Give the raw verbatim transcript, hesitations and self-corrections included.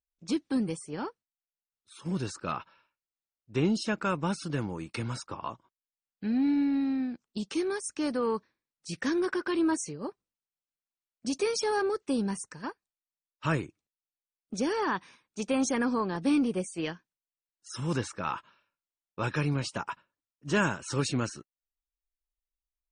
じゅっぷんですよ。そうですか。電車かバスでも行けますか？うーん、行けますけど、時間がかかりますよ。自転車は持っていますか？はい。じゃあ、自転車の方が便利ですよ。そうですか。わかりました。じゃあ、そうします。